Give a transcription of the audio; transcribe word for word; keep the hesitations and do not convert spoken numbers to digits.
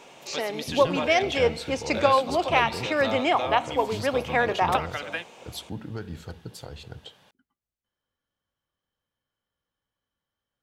What we then did is to go look at pyridinil. That's what we really cared about. Als gut überliefert bezeichnet.